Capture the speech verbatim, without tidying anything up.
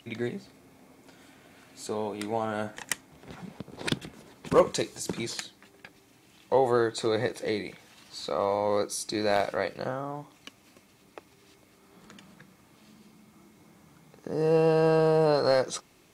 degrees. So you want to rotate this piece over till it hits eighty. So let's do that right now. Uh, that's